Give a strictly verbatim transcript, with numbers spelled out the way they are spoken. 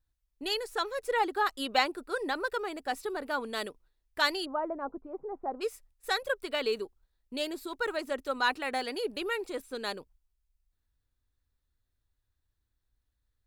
నేను సంవత్సరాలుగా ఈ బ్యాంకుకు నమ్మకమైన కస్టమర్గా ఉన్నాను, కానీ ఇవాళ్ళ నాకు చేసిన సర్వీస్ సంతృప్తిగా లేదు. నేను సూపర్వైజర్తో మాట్లాడాలని డిమాండ్ చేస్తున్నాను!